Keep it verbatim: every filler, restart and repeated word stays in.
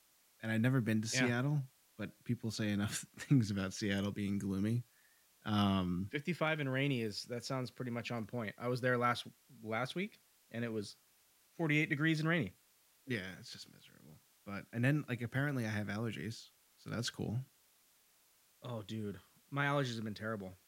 and I'd never been to Yeah. Seattle, but people say enough things about Seattle being gloomy. Um, fifty-five and rainy is that sounds pretty much on point. I was there last last week, and it was forty-eight degrees and rainy. Yeah, it's just miserable. But and then like apparently I have allergies, so that's cool. Oh, dude, my allergies have been terrible.